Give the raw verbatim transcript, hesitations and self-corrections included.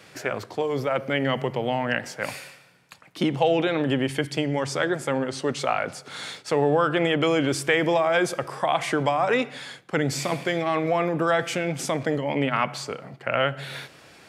Exhales, close that thing up with a long exhale. Keep holding, I'm gonna give you fifteen more seconds, then we're gonna switch sides. So we're working the ability to stabilize across your body, putting something on one direction, something going the opposite, okay?